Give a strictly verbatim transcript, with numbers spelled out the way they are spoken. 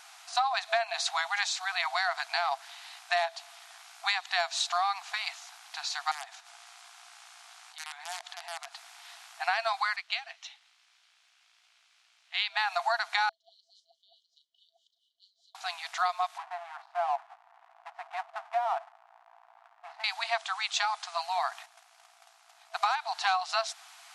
It's always been this way. We're just really aware of it now, that we have to have strong faith to survive. You have to have it. And I know where to get it. Amen. The Word of God is something you drum up within yourself. It's a gift of God. You see, we have to reach out to the Lord. The Bible tells us